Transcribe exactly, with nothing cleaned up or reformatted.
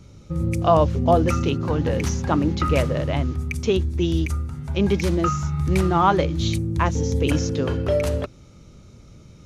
of all the stakeholders coming together and take the indigenous knowledge as a space to